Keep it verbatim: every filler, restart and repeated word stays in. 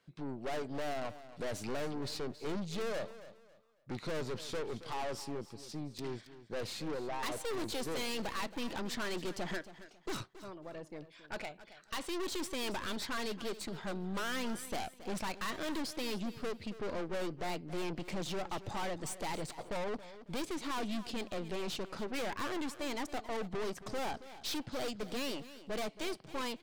people right now that's languishing in jail because of certain policy and procedures that she allowed. I see what you're saying, but I think I'm trying to get to her. I don't know what I was doing. Okay, I see what you're saying, but I'm trying to get to her mindset. It's like, I understand you put people away back then because you're a part of the status quo. This is how you can advance your career. I understand that's the old boys club. She played the game, but at this point,